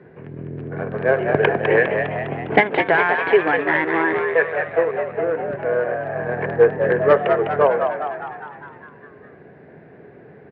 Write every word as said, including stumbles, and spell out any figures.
Center Dog two one nine one. Yes, I told you.